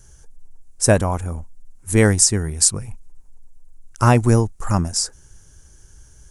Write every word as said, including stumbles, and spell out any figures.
said Otto, very seriously. "I will promise."